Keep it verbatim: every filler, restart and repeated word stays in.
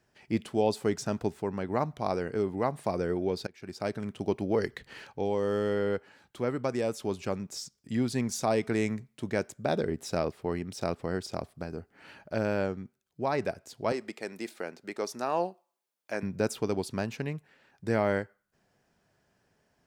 It was, for example, for my grandfather, uh, grandfather who was actually cycling to go to work, or to everybody else was just using cycling to get better itself, or himself or herself better. Um, why that? Why it became different? Because now, and that's what I was mentioning, there are